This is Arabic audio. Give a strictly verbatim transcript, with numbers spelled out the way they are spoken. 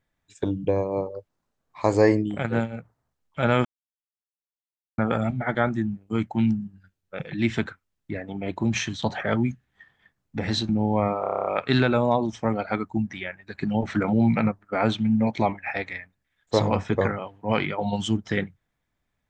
في الحزيني. انا انا أنا اهم حاجه عندي ان هو يكون ليه فكره، يعني ما يكونش سطحي قوي، بحيث ان هو الا لو انا عاوز اتفرج على حاجه كوميدي يعني. لكن هو في العموم انا ببقى عايز منه اطلع من حاجه يعني، سواء فاهمك، فاهم. فكره او راي او منظور تاني.